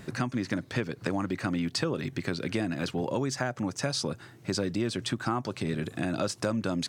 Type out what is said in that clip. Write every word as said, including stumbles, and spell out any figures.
the company is going to pivot. They want to become a utility because, again, as will always happen with Tesla, his ideas are too complicated, and us dum-dums